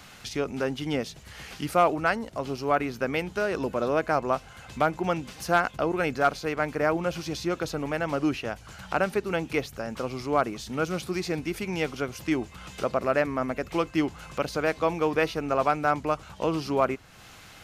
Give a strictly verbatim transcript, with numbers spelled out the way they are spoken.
d'enginyers. I fa un any, els usuaris de Menta i l'operador de cable van començar a organitzar-se i van crear una associació que s'anomena Maduixa. Ara han fet una enquesta entre els usuaris. No és un estudi científic ni exhaustiu, però parlarem amb aquest col·lectiu per saber com gaudeixen de la banda ampla els usuaris.